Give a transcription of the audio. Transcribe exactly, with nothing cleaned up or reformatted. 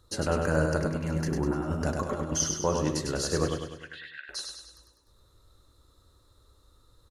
serà el que determini el tribunal d'acord amb els supòsits i les seves complexitats.